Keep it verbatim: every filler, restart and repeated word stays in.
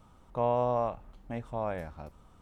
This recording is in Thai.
ก็ไม่ค่อยอะครับ